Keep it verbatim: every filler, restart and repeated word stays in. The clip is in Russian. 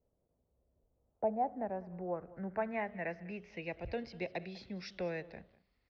понятно разбор ну понятно разбиться я потом тебе объясню что это